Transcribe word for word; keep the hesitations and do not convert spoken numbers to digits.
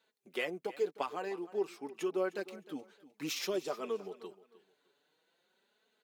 গ্যাংটকের পাহাড়ের উপর সূর্যোদয়টা কিন্তু বিস্ময় জাগানোর মতো।